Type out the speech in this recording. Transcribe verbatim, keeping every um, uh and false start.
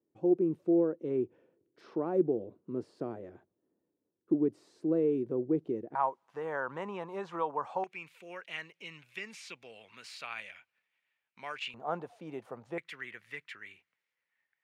hoping for a tribal Messiah who would slay the wicked out there. Many in Israel were hoping for an invincible Messiah, marching undefeated from victory to victory.